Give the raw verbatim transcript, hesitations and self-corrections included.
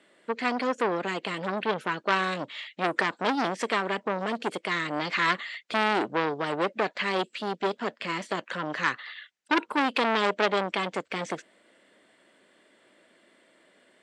ทุกท่านเข้าสู่รายการห้องเรียนฟ้ากว้างอยู่กับแม่หญิงสกาวรัตน์วงศ์มั่นกิจการนะคะที่ ดับเบิลยู ดับเบิลยู ดับเบิลยู ดอท ไทย พี บี เอส พอดแคสต์ ดอท คอม ค่ะพูดคุยกันในประเด็นการจัดการศึกษา